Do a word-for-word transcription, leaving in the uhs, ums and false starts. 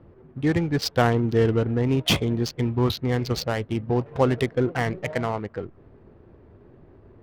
During this time there were many changes in Bosnian society, both political and economical.